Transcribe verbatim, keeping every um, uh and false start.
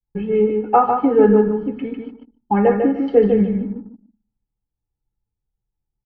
J'ai artisanaux typiques en lapis lazuli.